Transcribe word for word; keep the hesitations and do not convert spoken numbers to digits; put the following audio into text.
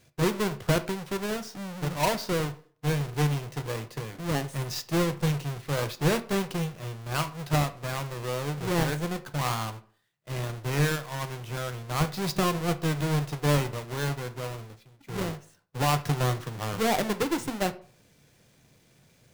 they've been prepping for this, mm-hmm. but also they're inventing today too. Yes. And still thinking fresh. They're thinking a mountaintop down the road that yes. they're going to climb, and they're on a journey, not just on what they're doing today, but where they're going in the future. Yes. A lot to learn from her. Yeah, and the biggest thing that